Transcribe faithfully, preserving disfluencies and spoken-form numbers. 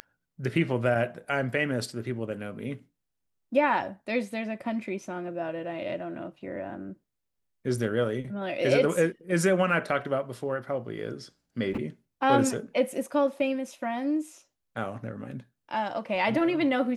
The people that I'm famous to the people that know me. Yeah, there's there's a country song about it. I I don't know if you're um Is there really? familiar. Is it It's the, is it one I've talked about before? It probably is. Maybe. What is um it? it's it's called Famous Friends. Oh, never mind. Uh okay, I don't even know who